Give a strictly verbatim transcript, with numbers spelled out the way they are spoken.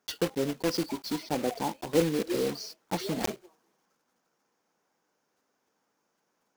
Open consécutif en battant Rodney Hayes en finale.